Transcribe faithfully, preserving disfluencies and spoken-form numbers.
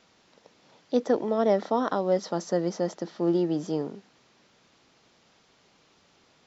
it took more than four hours for services to fully resume